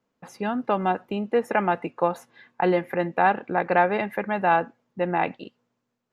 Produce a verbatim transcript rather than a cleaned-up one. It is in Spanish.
La relación toma tintes dramáticos al enfrentar la grave enfermedad de Maggie.